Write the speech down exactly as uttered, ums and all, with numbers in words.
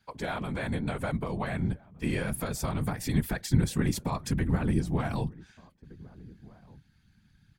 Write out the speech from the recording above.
Down, and then in November, when the uh, first sign of vaccine effectiveness really sparked a big rally as well.